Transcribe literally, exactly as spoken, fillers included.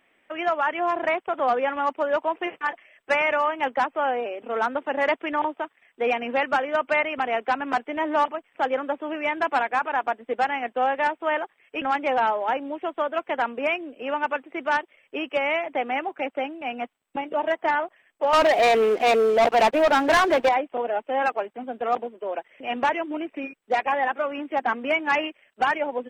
Ha habido varios arrestos, todavía no hemos podido confirmar, pero en el caso de Rolando Ferrer Espinosa, de Yanisbel Valido Pérez y María del Carmen Martínez López, salieron de sus viviendas para acá para participar en el Todo de Cazuela y no han llegado. Hay muchos otros que también iban a participar y que tememos que estén en este momento arrestados por el, el operativo tan grande que hay sobre la sede de la Coalición Central Opositora. En varios municipios de acá de la provincia también hay varios opositores